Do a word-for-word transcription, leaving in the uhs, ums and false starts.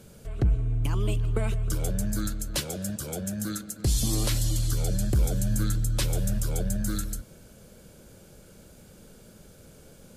Yummy, bro. Yummy, yum, yummy, yum, yummy, yum, yummy.